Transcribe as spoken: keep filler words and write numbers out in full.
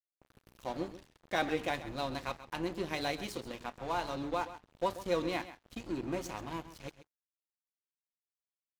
ของการบริการของเรานะครับอันนั้นคือไฮไลท์ที่สุดเลยครับเพราะว่าเรารู้ว่าโฮสเทลเนี่ยที่อื่นไม่สามารถใช้